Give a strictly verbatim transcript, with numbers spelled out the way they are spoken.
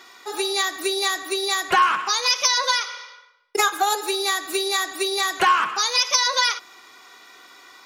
Viado, viado, viado. Tá. Olha que ela vai. Gravando, viado, viado, viado. Tá. Olha que ela vai.